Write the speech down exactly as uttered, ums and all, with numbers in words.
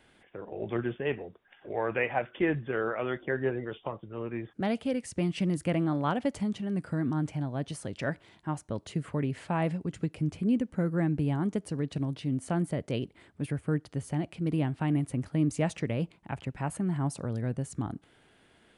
if they're old or disabled, or they have kids or other caregiving responsibilities. Medicaid expansion is getting a lot of attention in the current Montana legislature. House Bill two forty-five, which would continue the program beyond its original June sunset date, was referred to the Senate Committee on Finance and Claims yesterday after passing the House earlier this month.